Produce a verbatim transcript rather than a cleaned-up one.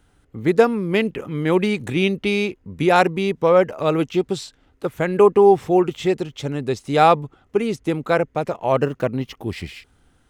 وھدم minute melody green tea, B R B popped ٲلوٕ chips تہٕ فٮ۪نڈو two fold چھٔتٕر چھِنہٕ دٔستِیاب، پلیز تِم کر پتہٕ آرڈر کرنٕچ کوٗشش۔